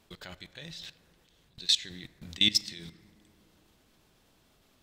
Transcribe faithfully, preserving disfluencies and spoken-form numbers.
We'll copy paste, distribute these two